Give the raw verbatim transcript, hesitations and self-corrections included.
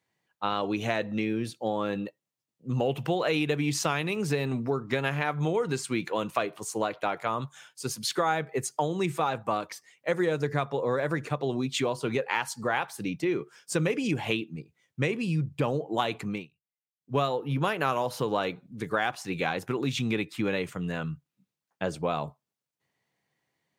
Uh, we had news on multiple A E W signings, and we're going to have more this week on Fightful Select dot com. So subscribe. It's only five bucks. Every other couple or every couple of weeks, you also get Ask Grapsody too. So maybe you hate me. Maybe you don't like me. Well, you might not also like the Grapsody guys, but at least you can get a Q and A from them as well.